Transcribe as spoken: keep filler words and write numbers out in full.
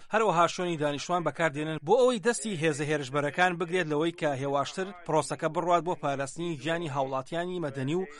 هەروەها شوێنی دانیشتوان بەکاردێنن بۆ ئەوەی دەستی هێزە هێرشبەرەکان بگرێت لەوەی کە هێواشتر پرۆسەکە بڕوات بۆ پاراستنی گیانی هاوڵاتیانی مەدەنی و